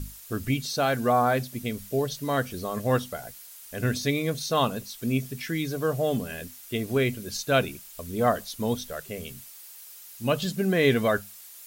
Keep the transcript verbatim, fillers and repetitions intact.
Her beachside rides became forced marches on horseback, and her singing of sonnets beneath the trees of her homeland gave way to the study of the arts most arcane. Much has been made of our